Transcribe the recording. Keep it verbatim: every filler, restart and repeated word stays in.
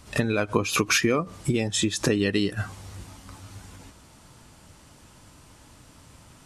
en la construcció i en cistelleria.